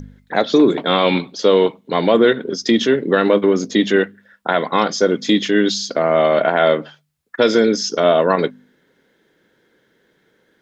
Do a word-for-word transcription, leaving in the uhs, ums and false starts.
Absolutely. Um, so my mother is a teacher. Grandmother was a teacher. I have an aunt set of teachers. Uh, I have cousins uh, around the